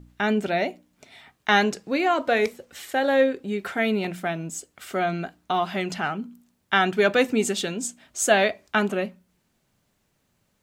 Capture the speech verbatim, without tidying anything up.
Andrei, and we are both fellow Ukrainian friends from our hometown, and we are both musicians. So, Andrei.